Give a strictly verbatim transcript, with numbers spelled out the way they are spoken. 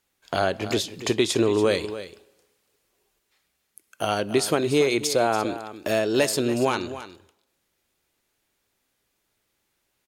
uh, traditional way. Uh, this one here, it's um, uh, lesson one.